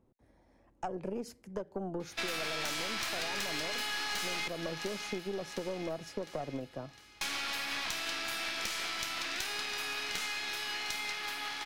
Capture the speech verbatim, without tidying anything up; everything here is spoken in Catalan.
El risc de combustió de l'element serà menor mentre major sigui la seva inèrcia tèrmica.